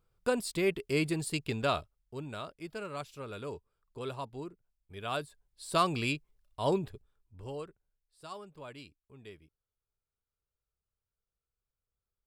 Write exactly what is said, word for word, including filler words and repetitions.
Deccan state agency కింద ఉన్న ఇతర రాష్ట్రాలలో కొల్హాపూర్, మిరాజ్, సాంగ్లీ, ఔంధ్, భోర్, సావంత్వాడి ఉండేవి.